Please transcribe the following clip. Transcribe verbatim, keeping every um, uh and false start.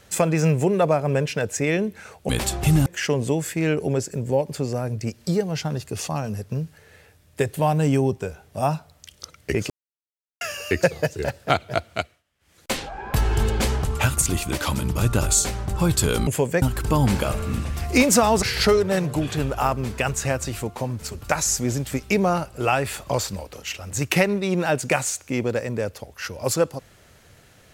von diesen wunderbaren Menschen erzählen. Und mit Hinne. Schon so viel, um es in Worten zu sagen, die ihr wahrscheinlich gefallen hätten. Das war eine Jote, wa? Ich, ich sag's ja. Herzlich willkommen bei Das. Heute im Vorweg Mark Baumgarten. Ihnen zu Hause schönen guten Abend, ganz herzlich willkommen zu Das. Wir sind wie immer live aus Norddeutschland. Sie kennen ihn als Gastgeber der N D R Talkshow. Aus Report